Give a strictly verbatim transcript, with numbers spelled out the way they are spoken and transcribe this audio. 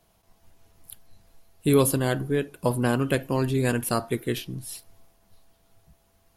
He was an advocate of nanotechnology and its applications.